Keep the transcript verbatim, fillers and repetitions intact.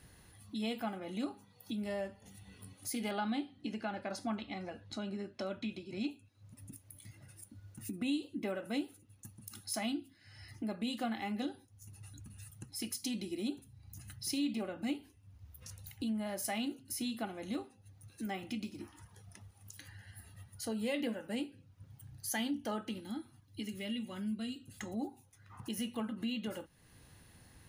ஏக்கான value இங்கே so இது எல்லாமே இதுக்கான கரஸ்பாண்டிங் ஆங்கிள். ஸோ இங்கே இது thirty degree B divided by sign இங்கே பிக்கான angle sixty degree C divided by இங்கே sign சிக்கான value ninety degree. So A divided by sign தேர்ட்டினா இதுக்கு value one by two is equal to be divided